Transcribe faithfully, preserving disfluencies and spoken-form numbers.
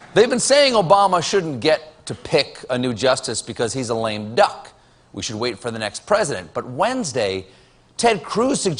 They've been saying Obama shouldn't get to pick a new justice because he's a lame duck. We should wait for the next president. But Wednesday, Ted Cruz suggested